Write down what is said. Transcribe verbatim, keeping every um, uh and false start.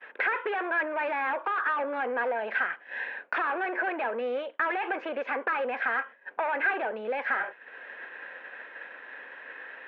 ถ้าเตรียมเงินไว้แล้วก็เอาเงินมาเลยค่ะขอเงินคืนเดี๋ยวนี้เอาเลขบัญชีดิฉันไปไหมคะโอนให้เดี๋ยวนี้เลยค่ะ